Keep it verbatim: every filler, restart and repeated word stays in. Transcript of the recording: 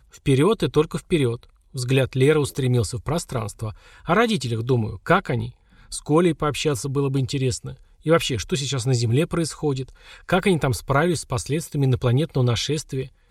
Вперед и только вперед. Взгляд Леры устремился в пространство. О родителях думаю. Как они? С Колей пообщаться было бы интересно. И вообще, что сейчас на Земле происходит? Как они там справились с последствиями инопланетного нашествия?